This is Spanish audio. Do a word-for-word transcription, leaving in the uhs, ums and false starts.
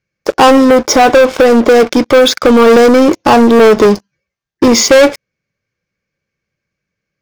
han luchado frente a equipos como Lenny and Lodi y Sex